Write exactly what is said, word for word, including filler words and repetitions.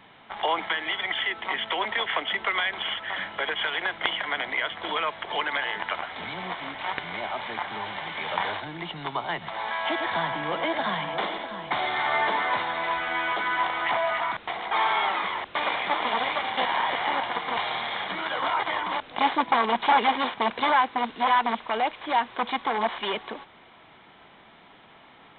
Und mein Lieblingslied ist Don't You von Simple Minds, weil das erinnert mich an meinen ersten Urlaub ohne meine Eltern. Mehr Musik, mehr Abwechslung mit Ihrer persönlichen Nummer eins. Hitradio L drei. Presupovnici izvrsnih privatnih i javnih kolekcija po čitavom svijetu.